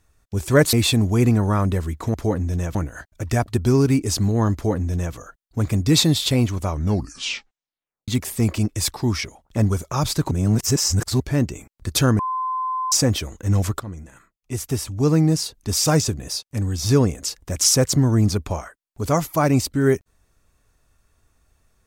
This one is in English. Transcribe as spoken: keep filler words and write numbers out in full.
With threats nation waiting around every corner, important than ever, adaptability is more important than ever. When conditions change without notice, strategic thinking is crucial. And with obstacle pending, determined essential in overcoming them. It's this willingness, decisiveness, and resilience that sets Marines apart. With our fighting spirit,